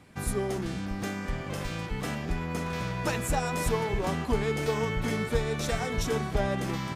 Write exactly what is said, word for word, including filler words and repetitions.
Pensa solo a quello, tu invece hai un cervello